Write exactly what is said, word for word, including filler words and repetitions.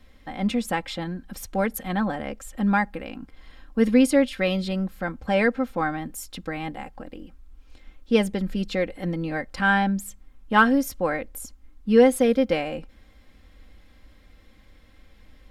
the intersection of sports analytics and marketing, with research ranging from player performance to brand equity. He has been featured in the New York Times, Yahoo Sports, U S A Today,